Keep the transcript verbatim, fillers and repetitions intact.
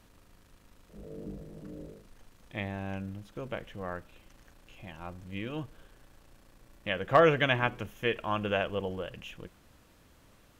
And let's go back to our cab view. Yeah, the cars are going to have to fit onto that little ledge. Which